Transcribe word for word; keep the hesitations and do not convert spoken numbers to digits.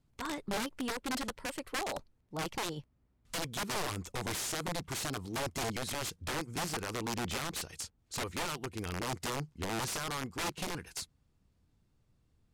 but might be open to the perfect role, like me. In a given month, over seventy percent of LinkedIn users don't visit other leading job sites. So if you're not looking on LinkedIn, you'll miss out on great candidates.